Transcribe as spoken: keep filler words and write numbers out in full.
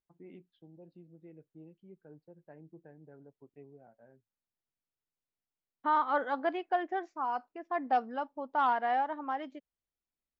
पे एक सुंदर चीज मुझे लगती है कि ये culture time to time develop होते हुए आ रहा है। हाँ, और अगर ये कल्चर साथ के साथ डेवलप होता आ रहा है और हमारे